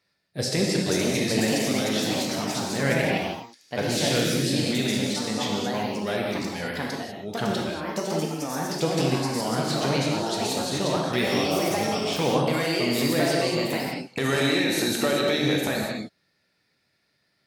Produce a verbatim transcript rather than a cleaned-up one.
Ostensibly, it is an explanation of Trump's American, but he shows this is really an extension of Ronald Reagan's American. We'll come to that. Doctor Nick's Lawrence, Doctor Nick's Lawrence, John's Sausage, Korea, I'm sure. It really is. It's great to be here. Thank you.